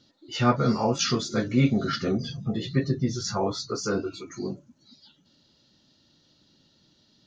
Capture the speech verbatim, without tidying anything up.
Ich habe im Ausschuss dagegen gestimmt, und ich bitte dieses Haus, dasselbe zu tun.